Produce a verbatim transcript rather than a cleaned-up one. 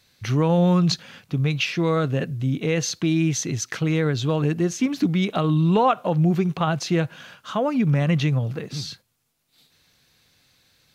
drones to make sure that the airspace is clear as well. There seems to be a lot of moving parts here. How are you managing all this?